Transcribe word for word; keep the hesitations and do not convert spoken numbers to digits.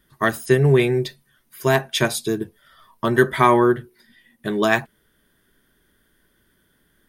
are thin-winged, flat-chested, underpowered, and lack